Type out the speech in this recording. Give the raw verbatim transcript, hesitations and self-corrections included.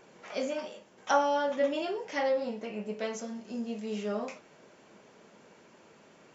as in uh the minimum calorie intake it depends on individual